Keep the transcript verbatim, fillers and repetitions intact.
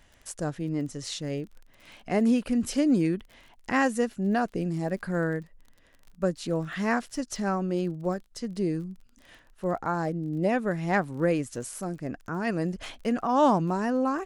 stuffing into shape, and he continued as if nothing had occurred. But you'll have to tell me what to do, for I never have raised a sunken island in all my life.